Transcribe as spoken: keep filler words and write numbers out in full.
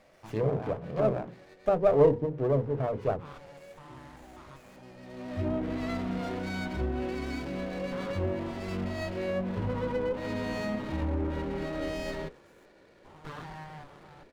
不用讲了，大家我已经不认识他的相。